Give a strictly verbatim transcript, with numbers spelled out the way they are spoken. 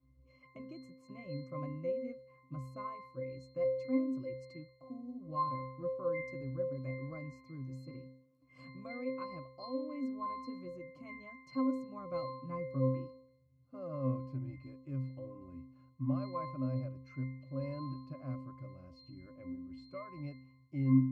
and gets its name from a native Maasai phrase that translates to cool water, referring to the river that runs through the city. Murray, I have always wanted to visit Kenya. Tell us more about Nairobi. Oh, Tamika, if only. My wife and I had a trip planned to Africa last year, and we were starting it in